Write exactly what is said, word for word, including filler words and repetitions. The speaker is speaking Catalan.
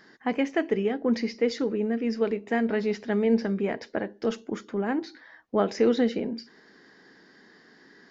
Aquesta tria consisteix sovint a visualitzar enregistraments enviats per actors postulants o els seus agents.